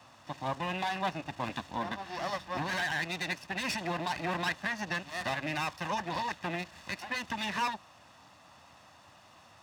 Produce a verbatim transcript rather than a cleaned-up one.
Bear in mind, wasn't the point of order. Well, I, I need an explanation. You're my, you're my president. I mean, after all, you owe it to me. Explain to me how